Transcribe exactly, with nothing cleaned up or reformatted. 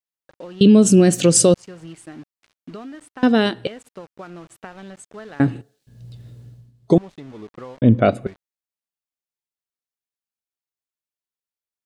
Oímos nuestros socios dicen, ¿dónde estaba esto cuando estaba en la escuela? ¿Cómo se involucró en Pathway?